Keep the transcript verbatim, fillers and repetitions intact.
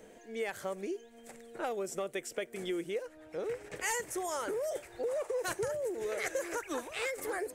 Miahami? I was not expecting you here. Huh? Antoine! Antoine's